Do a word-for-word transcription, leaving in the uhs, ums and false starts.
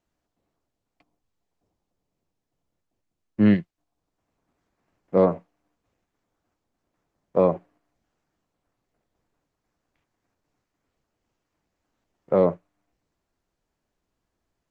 امم. اه. اه. اه.